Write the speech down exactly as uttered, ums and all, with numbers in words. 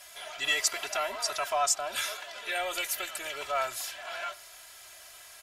Did you expect the time, such a fast time? Yeah, I was expecting it because